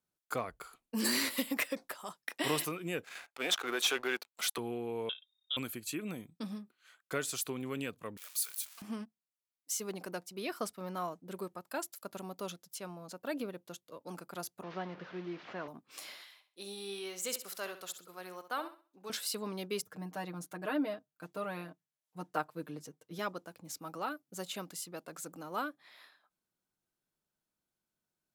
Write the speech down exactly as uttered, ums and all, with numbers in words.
как? Как? Просто, нет, понимаешь, когда человек говорит, что он эффективный, угу. кажется, что у него нет проблем с этим. Угу. Сегодня, когда к тебе ехала, вспоминала другой подкаст, в котором мы тоже эту тему затрагивали, потому что он как раз про занятых людей в целом. И здесь повторю то, что говорила там. Больше всего меня бесит комментарии в Инстаграме, которые вот так выглядят. Я бы так не смогла. Зачем ты себя так загнала?